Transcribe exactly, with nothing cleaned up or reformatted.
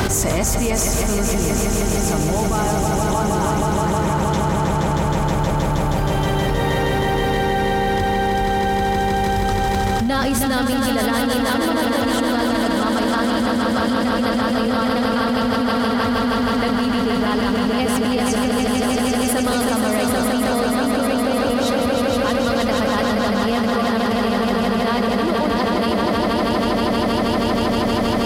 sa S B S Philippines, sa mobile, online. Nais namin kilalanin ang mga tradisyonal na nagmamayani ng mga pinanatayuan ng aming nagbibigay galang ng S B S sa mga kamaray sa Pinoy ng congregation at mga nakatanan ng miyembro ng